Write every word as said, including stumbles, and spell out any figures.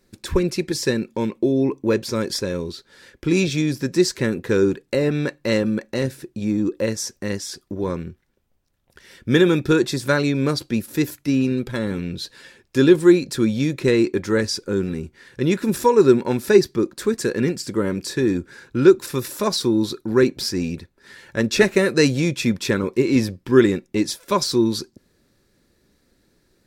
twenty percent on all website sales. Please use the discount code M M F U S S one. Minimum purchase value must be fifteen pounds. Delivery to a U K address only. And you can follow them on Facebook, Twitter and Instagram too. Look for Fussell's Rapeseed. And check out their YouTube channel. It is brilliant. It's Fussell's